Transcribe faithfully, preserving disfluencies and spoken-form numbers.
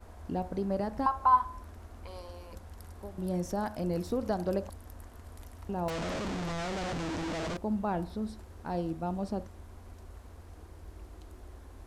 La primera etapa eh, comienza en el sur dándole la hora terminada de la veinticuatro con Balsos. Ahí vamos a